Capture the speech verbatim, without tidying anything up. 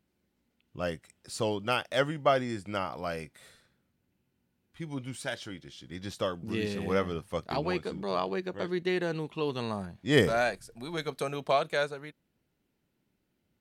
Like, so not everybody is not like, people do saturate this shit. They just start releasing yeah. whatever the fuck they I wake up, to. bro. I wake up right. every day to a new clothing line. Yeah. Facts. We wake up to a new podcast every day.